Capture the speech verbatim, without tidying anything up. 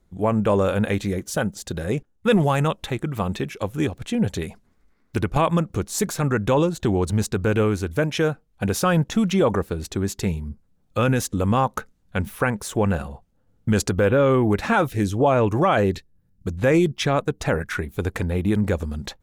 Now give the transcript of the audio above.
one dollar and eighty-eight cents today, then why not take advantage of the opportunity? The department put six hundred dollars towards Mister Beddoes' adventure and assigned two geographers to his team, Ernest Lamarck and Frank Swanell. Mister Beddoes would have his wild ride, but they'd chart the territory for the Canadian government.